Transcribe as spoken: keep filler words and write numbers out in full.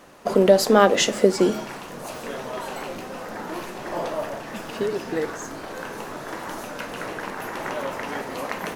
Und das Magische für sie. Viel Flex.